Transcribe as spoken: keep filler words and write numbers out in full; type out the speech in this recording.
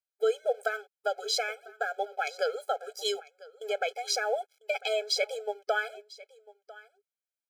Với môn văn vào buổi sáng và môn ngoại ngữ vào buổi chiều. Ngày bảy tháng sáu, các em sẽ đi môn toán.